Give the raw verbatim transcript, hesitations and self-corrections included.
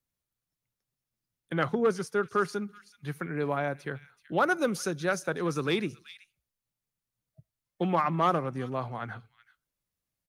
And now, who was this third person? Different riwayat here. One of them suggests that it was a lady, Umm Ammara radiallahu anha.